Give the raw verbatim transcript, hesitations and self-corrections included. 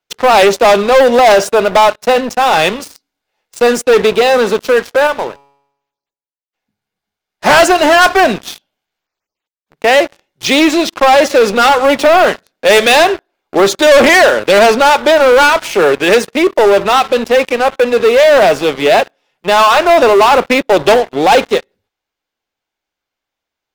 Christ on no less than about ten times since they began as a church family. Hasn't happened. Okay? Jesus Christ has not returned. Amen? We're still here. There has not been a rapture. His people have not been taken up into the air as of yet. Now, I know that a lot of people don't like it.